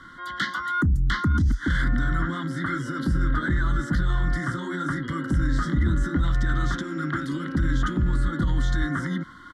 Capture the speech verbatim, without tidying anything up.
Deine Mom, sie will Säpse, bei ihr alles klar und die Sau, ja, sie bückt sich. Die ganze Nacht, ja, das Stöhnen bedrückt dich. Du musst heute aufstehen, sie...